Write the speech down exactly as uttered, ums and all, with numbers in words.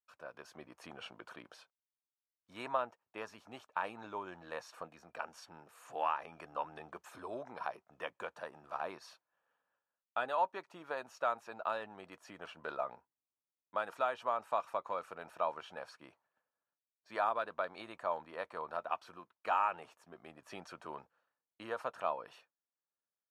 des medizinischen Betriebs. Jemand, der sich nicht einlullen lässt von diesen ganzen voreingenommenen Gepflogenheiten der Götter in Weiß. Eine objektive Instanz in allen medizinischen Belangen. Meine Fleischwarenfachverkäuferin Frau Wischnewski. Sie arbeitet beim Edeka um die Ecke und hat absolut gar nichts mit Medizin zu tun. Ihr vertraue ich.